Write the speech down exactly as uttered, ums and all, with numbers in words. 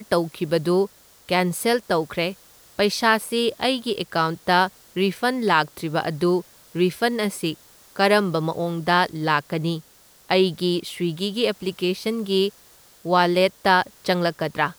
ꯇꯧꯈꯤꯕꯗꯨ ꯀꯦꯟꯁꯦꯜ ꯇꯧꯈ꯭ꯔꯦ, ꯄꯩꯁꯥꯁꯤ ꯑꯩꯒꯤ ꯑꯦꯀꯥꯎꯟꯠꯇ ꯔꯤꯐꯟ ꯂꯥꯛꯇ꯭ꯔꯤꯕ ꯑꯗꯨ ꯔꯤꯐꯟ ꯑꯁꯤ ꯀꯔꯝꯕ ꯃꯑꯣꯡꯗ ꯂꯥꯛꯀꯅꯤ? ꯑꯩꯒꯤ ꯁ꯭ꯋꯤꯒꯤꯒꯤ ꯑꯦꯄ꯭ꯂꯤꯀꯦꯁꯟꯒꯤ ꯋꯥꯂꯦꯠꯇ ꯆꯪꯂꯛꯀꯗ꯭ꯔꯥ?